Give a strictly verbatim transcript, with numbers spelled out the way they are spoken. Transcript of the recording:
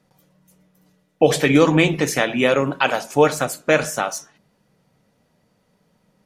Posteriormente se aliaron a las fuerzas persas.